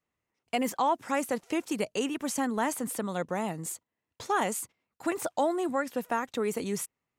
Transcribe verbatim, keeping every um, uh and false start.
And is all priced at fifty to eighty percent less than similar brands. Plus, Quince only works with factories that use